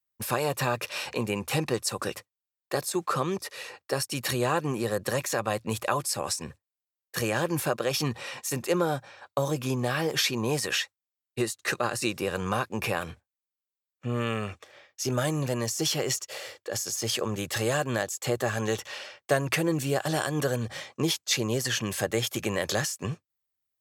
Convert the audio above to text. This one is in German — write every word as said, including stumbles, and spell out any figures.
Feiertag in den Tempel zuckelt. Dazu kommt, dass die Triaden ihre Drecksarbeit nicht outsourcen. Triadenverbrechen sind immer original chinesisch. Ist quasi deren Markenkern. Hm, Sie meinen, wenn es sicher ist, dass es sich um die Triaden als Täter handelt, dann können wir alle anderen nicht-chinesischen Verdächtigen entlasten?